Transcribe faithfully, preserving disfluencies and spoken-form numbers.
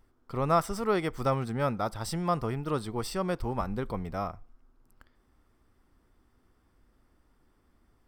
그러나 스스로에게 부담을 주면 나 자신만 더 힘들어지고 시험에 도움 안 될 겁니다.